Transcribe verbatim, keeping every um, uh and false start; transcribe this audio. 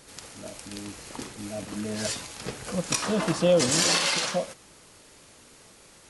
Lovely, lovely. Got the surface area.